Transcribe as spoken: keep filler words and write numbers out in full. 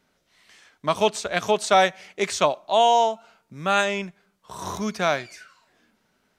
Maar God, en God zei, ik zal al mijn goedheid